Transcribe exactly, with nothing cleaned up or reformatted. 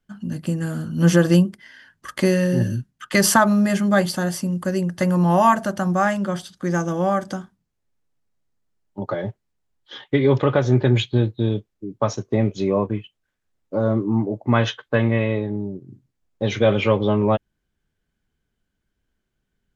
aqui no, no jardim, porque, Uhum. porque sabe-me mesmo bem estar assim um bocadinho. Tenho uma horta também, gosto de cuidar da horta. Ok. Eu, eu, por acaso, em termos de, de passatempos e hobbies, hum, o que mais que tenho é, é jogar jogos online.